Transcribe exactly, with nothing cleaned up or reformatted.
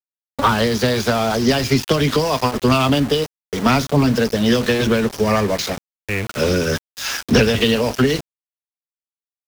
Ah, es, es, ya es histórico, afortunadamente, y más con lo entretenido que es ver jugar al Barça. Sí. Eh, desde que llegó Flick,